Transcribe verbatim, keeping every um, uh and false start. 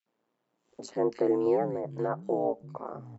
джентльмены на окко.